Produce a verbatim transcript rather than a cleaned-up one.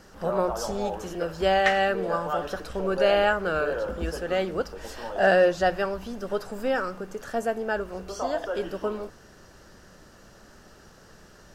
romantique, dix-neuvième, ou un vampire trop moderne, euh, qui brille au soleil ou autre. Euh, j'avais envie de retrouver un côté très animal au vampire et de remonter